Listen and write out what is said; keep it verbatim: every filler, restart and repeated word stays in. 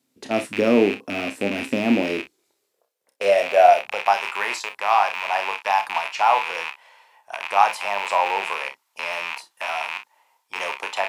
tough go uh, for my family. And uh, but by the grace of God, when I look back at my childhood, uh, God's hand was all over it. And, um, you know, protecting